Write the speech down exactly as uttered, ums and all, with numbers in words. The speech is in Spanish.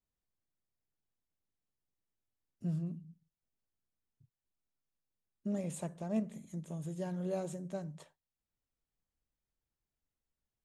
Ujú. Exactamente, entonces ya no le hacen tanto.